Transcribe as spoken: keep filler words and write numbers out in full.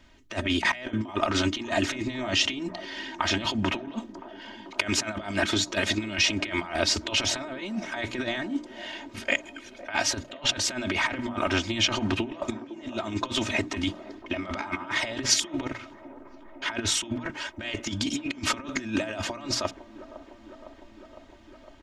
ده بيحارب مع الارجنتين ل ألفين واتنين وعشرين عشان ياخد بطوله. كام سنه بقى من ألفين وستة ألفين واتنين وعشرين؟ كام، على ستاشر سنه باين حاجه كده يعني. ف ستاشر سنه بيحارب مع الارجنتين عشان ياخد بطوله. مين اللي انقذه في الحته دي؟ لما بقى معاه حارس سوبر. حارس سوبر بقت يجي يجي انفراد لفرنسا